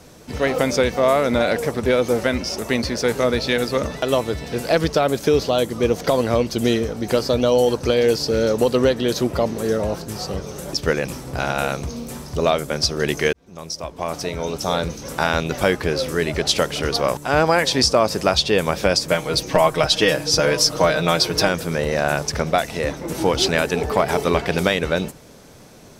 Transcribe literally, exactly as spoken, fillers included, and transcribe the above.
Great fun so far, and a couple of the other events I've been to so far this year as well. I love it. Every time it feels like a bit of coming home to me, because I know all the players, uh, all the regulars who come here often. So it's brilliant. Um, the live events are really good. Non-stop partying all the time, and the poker's really good structure as well. Um, I actually started last year. My first event was Prague last year, so it's quite a nice return for me uh, to come back here. Unfortunately, I didn't quite have the luck in the main event.